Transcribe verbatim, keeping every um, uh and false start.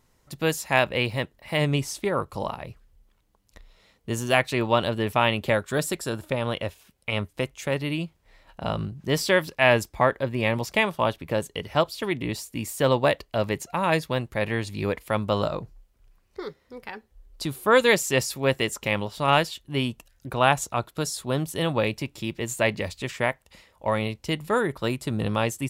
octopus have a hem- hemispherical eye. This is actually one of the defining characteristics of the family of Amphitredidae. Um, this serves as part of the animal's camouflage because it helps to reduce the silhouette of its eyes when predators view it from below. Hmm, okay. To further assist with its camouflage, the glass octopus swims in a way to keep its digestive tract oriented vertically to minimize the